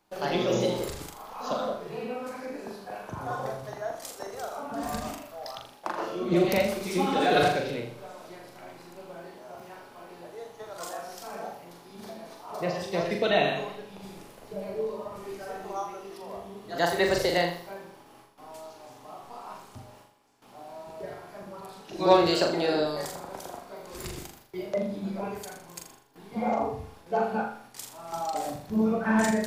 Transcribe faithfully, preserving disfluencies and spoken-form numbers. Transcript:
You can see perfectly. There's, there's people there. Just play first aid then. Buang je shop punya.